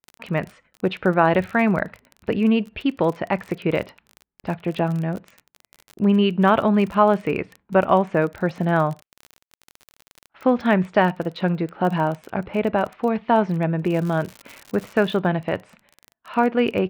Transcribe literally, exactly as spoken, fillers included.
documents which provide a framework, but you need people to execute it, Doctor Zhang notes. We need not only policies, but also personnel. Full-time staff at the Chengdu Clubhouse are paid about four thousand renminbi a month with social benefits, hardly a